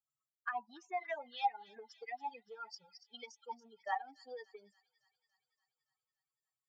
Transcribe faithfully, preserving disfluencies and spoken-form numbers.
Allí se reunieron los tres religiosos y les comunicaron su detención.